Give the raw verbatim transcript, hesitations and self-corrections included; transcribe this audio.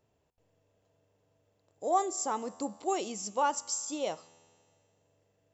он самый тупой из вас всех